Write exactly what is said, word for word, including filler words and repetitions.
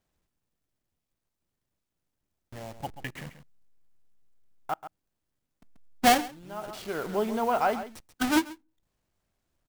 Yeah, Pulp Fiction. I'm not sure. Well, you know what? I